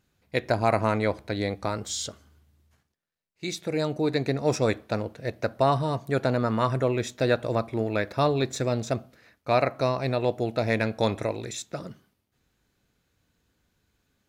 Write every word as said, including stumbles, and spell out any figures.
että harhaanjohtajien kanssa. Historia on kuitenkin osoittanut, että paha, jota nämä mahdollistajat ovat luulleet hallitsevansa, karkaa aina lopulta heidän kontrollistaan.